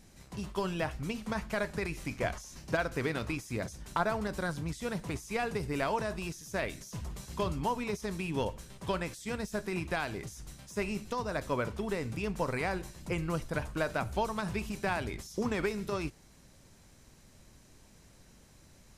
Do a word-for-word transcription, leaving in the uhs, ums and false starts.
y con las mismas características. Star T V Noticias hará una transmisión especial desde la hora dieciséis, con móviles en vivo, conexiones satelitales. Seguí toda la cobertura en tiempo real en nuestras plataformas digitales. Un evento